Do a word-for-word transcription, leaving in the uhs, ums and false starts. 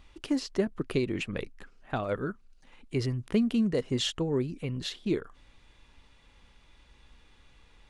his deprecators make, however, is in thinking that his story ends here.